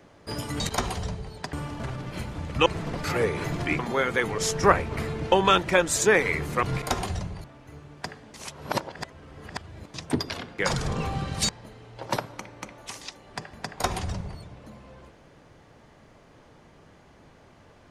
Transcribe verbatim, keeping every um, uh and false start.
Look, pray be where they will strike. No man can save from... Careful.